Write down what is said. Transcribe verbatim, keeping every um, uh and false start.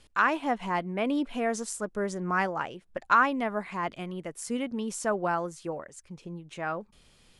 I have had many pairs of slippers in my life, but I never had any that suited me so well as yours," continued Joe.